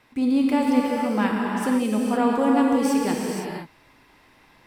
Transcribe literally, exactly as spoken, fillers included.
बिनि गाज्रि गोहोमा जोंनि नखरावबो नांफैसिगोन।